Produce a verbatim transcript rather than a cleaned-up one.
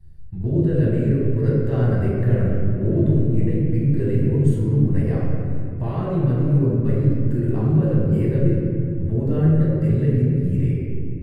போதல வேறுப் புறத்தான தெக்கணம் ஓதும் இடைப் பிங்கலை ஒண்சுழு முனையாம் பாதி மதியோன் பயில் திரு அம்பலம் ஏதமில் பூதாண்டத் தெல்லையின் ஈறே.